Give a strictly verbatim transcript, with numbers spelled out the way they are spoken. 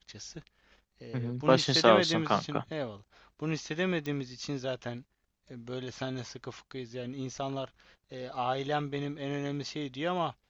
açıkçası. Hı Ee, hı. Bunu Başın sağ olsun hissedemediğimiz için, kanka. eyvallah. Bunu hissedemediğimiz için zaten e, böyle seninle sıkı fıkı izleyen insanlar, e, ailem benim en önemli şey diyor ama